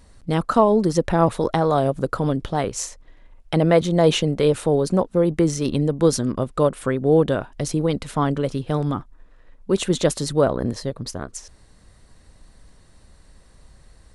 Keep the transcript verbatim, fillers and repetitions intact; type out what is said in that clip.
Now cold is a powerful ally of the commonplace, and imagination therefore was not very busy in the bosom of Godfrey Wardour as he went to find Letty Helmer, which was just as well in the circumstance.